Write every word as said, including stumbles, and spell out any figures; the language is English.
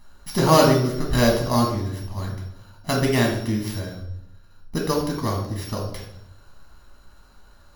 Mister Harding was prepared to argue this point, and began to do so, but Doctor Grantly stopped him.